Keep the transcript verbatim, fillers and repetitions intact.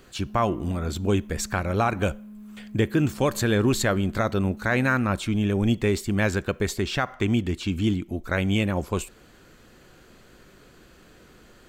anticipau un război pe scară largă. De când forțele ruse au intrat în Ucraina, Națiunile Unite estimează că peste șapte mii de civili ucrainieni au fost